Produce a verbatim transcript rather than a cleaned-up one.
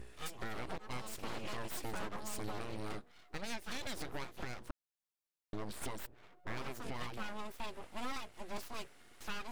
Uh, I think that's why Chelsea for Barcelona. I mean, if he doesn't work for it, it was just, I just feel like I won't say, you know, like, just like,